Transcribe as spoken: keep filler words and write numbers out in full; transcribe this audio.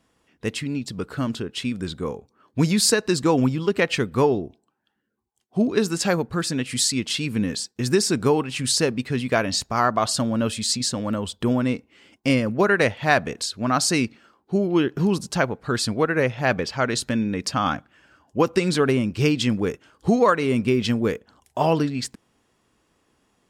that you need to become to achieve this goal. When you set this goal, when you look at your goal, who is the type of person that you see achieving this? Is this a goal that you set because you got inspired by someone else? You see someone else doing it? And what are their habits? When I say who, who's the type of person, what are their habits? How are they spending their time? What things are they engaging with? Who are they engaging with? All of these things.